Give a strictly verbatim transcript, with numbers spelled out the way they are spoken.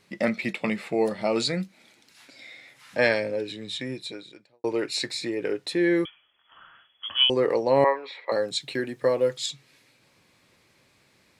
M P twenty-four housing. And as you can see, it says alert sixty-eight oh two, alert alarms, fire and security products.